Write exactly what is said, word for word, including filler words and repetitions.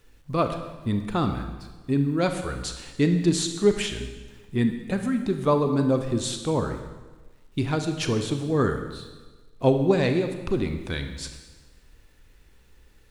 But in comment, in reference, in description, in every development of his story, he has a choice of words, a way of putting things.